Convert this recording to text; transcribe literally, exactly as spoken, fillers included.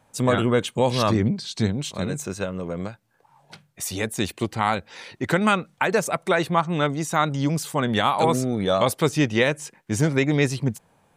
Mal ja. drüber gesprochen stimmt, haben. Stimmt, stimmt, stimmt. Letztes Jahr im November. Ist jetzig, brutal. Ihr könnt mal einen Altersabgleich machen. Ne? Wie sahen die Jungs vor einem Jahr aus? Oh, ja. Was passiert jetzt? Wir sind regelmäßig mit